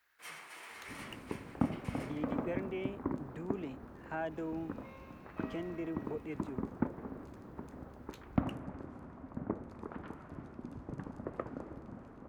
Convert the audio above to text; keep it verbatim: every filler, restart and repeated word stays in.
Yiɗi ɓernde duule ha dow kendir boɗeejum.